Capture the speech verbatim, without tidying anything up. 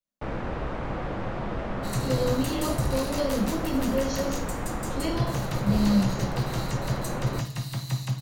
Lo miro por uno de los últimos versos nuevos de la música.